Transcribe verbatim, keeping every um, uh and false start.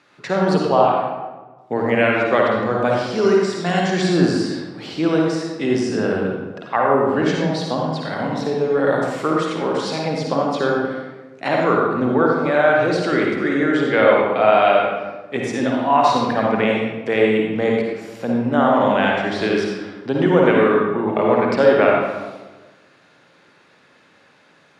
Terms apply. Working out is brought to you in part by Helix Mattresses. Helix is uh, our original sponsor. I want to say they were our first or second sponsor ever in the Working Out history three years ago. Uh, it's an awesome company. They make phenomenal mattresses. The new one that we're, I wanted to tell you about